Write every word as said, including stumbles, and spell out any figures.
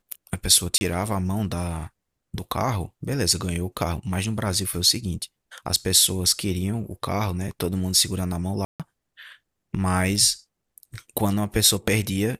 A pessoa tirava a mão da, do carro, beleza, ganhou o carro. Mas no Brasil foi o seguinte: as pessoas queriam o carro, né? Todo mundo segurando a mão lá, mas quando uma pessoa perdia,